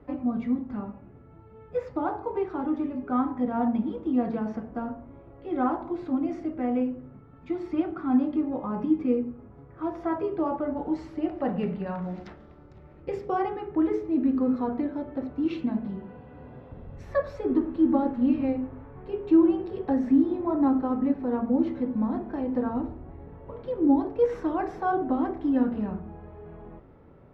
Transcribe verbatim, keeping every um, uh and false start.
मौजूद था। इस बात को बेखारुज इम्कान करार नहीं दिया जा सकता कि रात को सोने से पहले जो सेब खाने के वो आदी थे, हादसाती तौर पर वो उस सेब पर गिर गया हो। इस बारे में पुलिस ने भी कोई खातिर खा तफ्तीश न की। सबसे दुख की बात यह है कि ट्यूरिंग की अजीम और नाकाबिले फरामोश खिदमात का एतराफ़ उनकी मौत के साठ साल बाद किया गया।